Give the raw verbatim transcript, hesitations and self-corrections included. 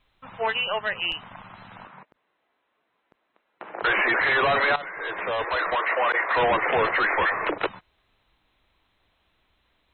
forty over eight. Chief, can you log me on? It's uh, Mike one twenty, four one four three four.